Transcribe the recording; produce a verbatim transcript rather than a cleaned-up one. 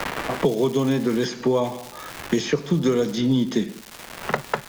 pour redonner de l'espoir et surtout de la dignité.